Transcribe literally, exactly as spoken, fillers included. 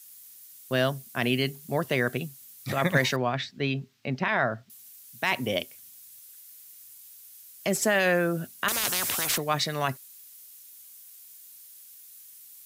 Well, I needed more therapy, so I pressure washed the entire back deck. And so I'm out there pressure washing like